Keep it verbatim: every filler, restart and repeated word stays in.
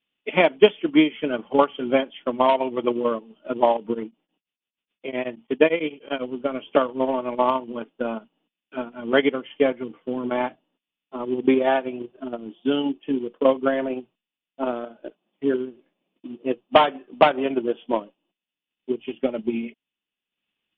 have distribution of horse events from all over the world of all breeds. And today uh, we're going to start rolling along with uh, a regular scheduled format. Uh, we'll be adding uh, Zoom to the programming uh, here it, by by the end of this month, which is going to be